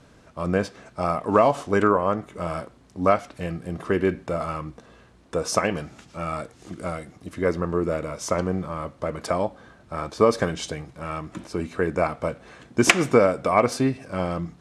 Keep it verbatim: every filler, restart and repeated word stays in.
on this. Uh, Ralph later on uh, left and, and created the, um, the Simon. Uh, uh, if you guys remember that uh, Simon uh, by Mattel. Uh, so that's kind of interesting. Um, so he created that. But this is the, the Odyssey. Um,